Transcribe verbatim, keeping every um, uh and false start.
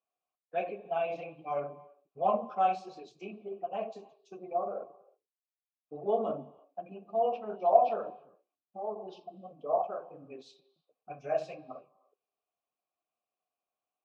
recognizing how one crisis is deeply connected to the other. The woman, and he called her daughter, called this woman daughter in this, addressing her.